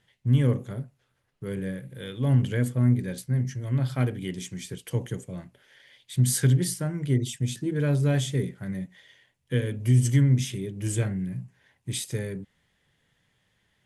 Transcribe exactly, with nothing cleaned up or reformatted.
New York'a, böyle e, Londra'ya falan gidersin değil mi? Çünkü onlar harbi gelişmiştir. Tokyo falan. Şimdi Sırbistan'ın gelişmişliği biraz daha şey, hani e, düzgün bir şehir, düzenli. İşte